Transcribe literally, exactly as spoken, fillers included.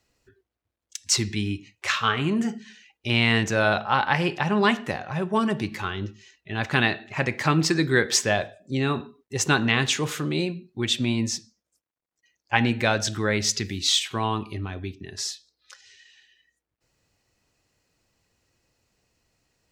to be kind. And uh, I, I don't like that. I want to be kind. And I've kind of had to come to the grips that, you know, it's not natural for me, which means I need God's grace to be strong in my weakness.